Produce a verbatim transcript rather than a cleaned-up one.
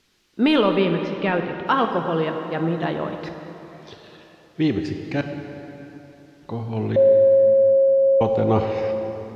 Milloin viimeksi käytit alkoholia ja mitä joit? Viimeksi käytin alkoholia vuotena